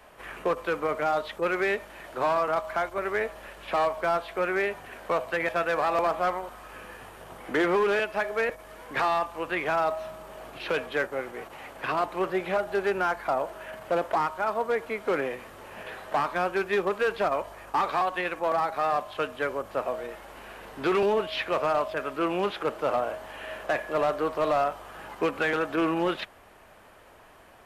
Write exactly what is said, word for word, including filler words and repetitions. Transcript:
কর্তব্য কাজ করবে, ঘর রক্ষা করবে, সব কাজ করবে, প্রত্যেকের সাথে ভালোবাসা বিভুল হয়ে থাকবে, ঘাত প্রতিঘাত সহ্য করবে। ঘাত প্রতিঘাত যদি না খাও তাহলে পাকা হবে কি করে? পাকা যদি হতে চাও আঘাতের পর আঘাত সহ্য করতে হবে। দুর্মুজ কথা আছে, এটা দুর্মুজ করতে হয়। একতলা দোতলা করতে গেলে দুর্মুজ